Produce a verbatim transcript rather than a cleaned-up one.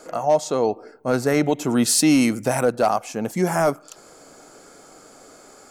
also is able to receive that adoption. If you have